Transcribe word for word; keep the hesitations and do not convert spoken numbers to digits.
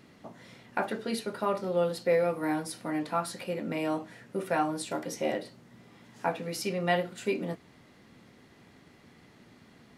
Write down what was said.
after police were called to the Loyalist burial grounds for an intoxicated male who fell and struck his head. After receiving medical treatment